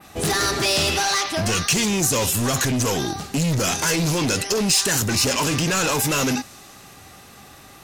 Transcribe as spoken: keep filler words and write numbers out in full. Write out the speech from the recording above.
The Kings of Rock'n'Roll. Über hundert unsterbliche Originalaufnahmen